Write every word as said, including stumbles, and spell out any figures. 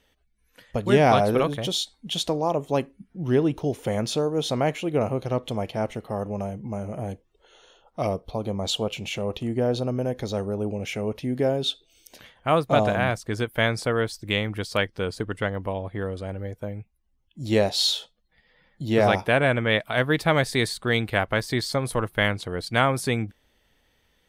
But Weird yeah, flex, but okay. just just a lot of like really cool fan service. I'm actually gonna hook it up to my capture card when I my I uh, plug in my Switch and show it to you guys in a minute because I really want to show it to you guys. I was about um, to ask, is it fan service the game just like the Super Dragon Ball Heroes anime thing? Yes. Yeah. Like that anime, every time I see a screen cap, I see some sort of fan service. Now I'm seeing